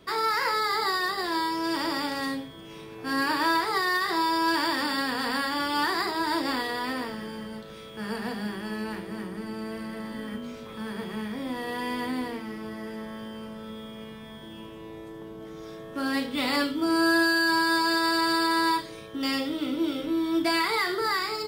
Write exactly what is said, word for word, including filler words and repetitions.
Parama